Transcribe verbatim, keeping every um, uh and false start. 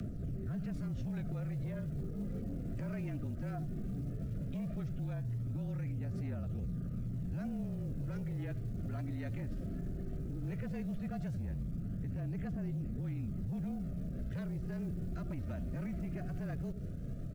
Antza zantzuleko herrian, erraian kontra, impuestuak gogorregilatzea alako. Lan, langileak, langileak ez. Nekazari guztiak antzazian. Eta nekazari goin buru jarri zen apaiz bat. Herritik atzerako